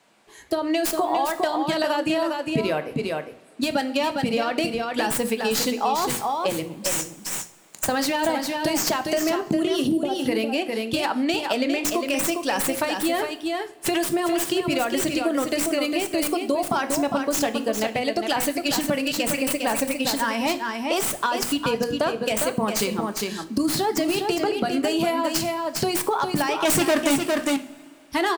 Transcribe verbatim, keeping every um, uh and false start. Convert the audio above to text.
तो हमने उसको और टर्म क्या लगा दिया लगा दिया पीरियोडिक पीरियोडिक ये बन गया पीरियोडिक क्लासिफिकेशन ऑफ एलिमेंट्स। समझ में आ रहा है? तो इस चैप्टर में हम पूरी यही बात करेंगे कि हमने एलिमेंट्स को कैसे क्लासिफाई किया, फिर उसमें हम उसकी पीरियोडिसिटी को नोटिस करेंगे। तो इसको दो पार्ट्स में अपन को स्टडी करना है। पहले तो क्लासिफिकेशन पढ़ेंगे, कैसे कैसे क्लासिफिकेशन आए हैं इस आज की टेबल तक कैसे पहुंचे हम। दूसरा, जब ये टेबल बन गई है आज तो इसको अप्लाई कैसे करते हैं है ना।